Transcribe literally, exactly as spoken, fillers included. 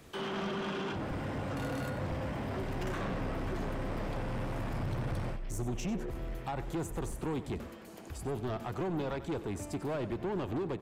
Звучит оркестр стройки. Словно огромная ракета из стекла и бетона в небо